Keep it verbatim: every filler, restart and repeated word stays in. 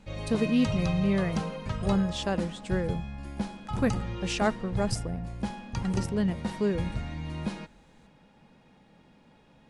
till the evening nearing, one the shutters drew. Quick, a sharper rustling, and this linnet flew.